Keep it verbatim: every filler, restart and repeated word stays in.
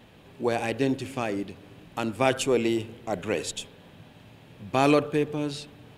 were identified and virtually addressed. Ballot papers,